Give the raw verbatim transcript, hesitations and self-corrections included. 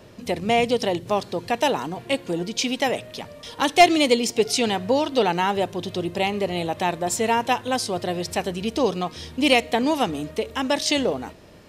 intermedio tra il porto catalano e quello di Civitavecchia. Al termine dell'ispezione a bordo, la nave ha potuto riprendere nella tarda serata la sua traversata di ritorno, diretta nuovamente a Barcellona.